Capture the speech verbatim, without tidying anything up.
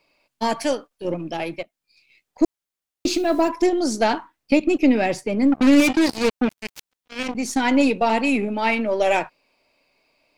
atıl durumdaydı. Gelişime baktığımızda Teknik Üniversite'nin bin yedi yüz yetmiş üç Mühendishane-i Bahri-i Hümayun olarak